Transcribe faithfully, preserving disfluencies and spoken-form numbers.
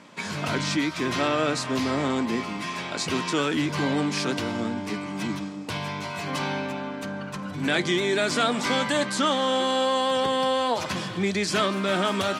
هرچی که هست به من بگو، از دوتایی گم شدن بگو. نگیر ازم خودتو، میریزم به همت